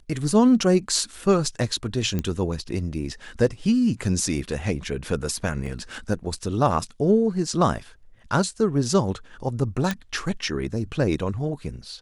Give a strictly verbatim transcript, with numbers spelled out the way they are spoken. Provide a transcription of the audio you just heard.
It was on Drake's first expedition to the West Indies that he conceived a hatred for the Spaniards that was to last all his life, as the result of the black treachery they played on Hawkins.